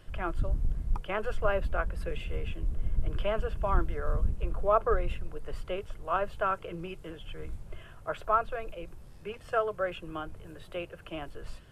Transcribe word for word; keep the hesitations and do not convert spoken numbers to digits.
Council, Kansas Livestock Association, and Kansas Farm Bureau, in cooperation with the state's livestock and meat industry, are sponsoring a Beef Celebration Month in the state of Kansas.